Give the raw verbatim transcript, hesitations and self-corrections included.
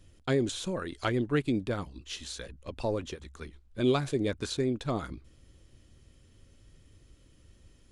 "I am sorry, I am breaking down," she said apologetically, and laughing at the same time.